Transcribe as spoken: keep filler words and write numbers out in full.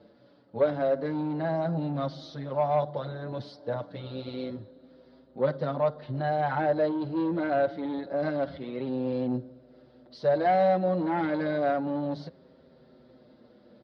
وهديناهما الصراط المستقيم وتركنا عليهما في الآخرين. سلام على موسى